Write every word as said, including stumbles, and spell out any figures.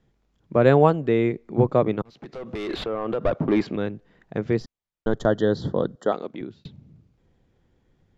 But then one day, woke up in a hospital bed surrounded by policemen and facing criminal charges for drug abuse.